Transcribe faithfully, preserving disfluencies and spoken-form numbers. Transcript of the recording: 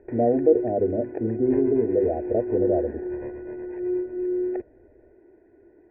November ആറിന് ഇന്ത്യയിലൂടെയുള്ള യാത്ര പുനരാരംഭിച്ചു.